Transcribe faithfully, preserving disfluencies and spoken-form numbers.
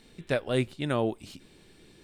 that, like, you know, he,